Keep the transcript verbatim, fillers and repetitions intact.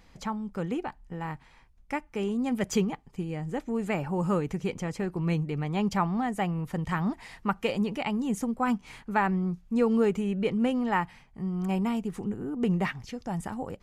Trong clip ạ, là các cái nhân vật chính thì rất vui vẻ hồ hởi thực hiện trò chơi của mình để mà nhanh chóng giành phần thắng, mặc kệ những cái ánh nhìn xung quanh. Và nhiều người thì biện minh là ngày nay thì phụ nữ bình đẳng trước toàn xã hội.